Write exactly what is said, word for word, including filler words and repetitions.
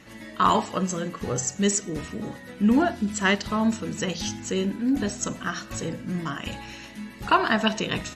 auf unseren Kurs Miss U F O. Nur im Zeitraum vom sechzehnten bis zum achtzehnten Mai. Komm einfach direkt